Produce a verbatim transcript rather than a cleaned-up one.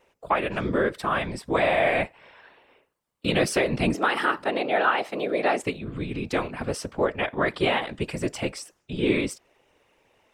quite a number of times where, you know, certain things might happen in your life and you realize that you really don't have a support network yet because it takes years